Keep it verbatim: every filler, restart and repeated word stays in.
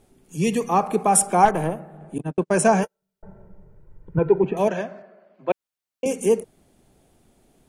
ये जो आपके पास कार्ड है ये ना तो पैसा है ना तो कुछ और है, बल्कि एक